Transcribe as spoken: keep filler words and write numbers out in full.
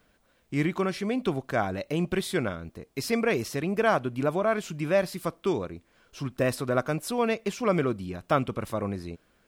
Il riconoscimento vocale è impressionante e sembra essere in grado di lavorare su diversi fattori, sul testo della canzone e sulla melodia, tanto per fare un esempio.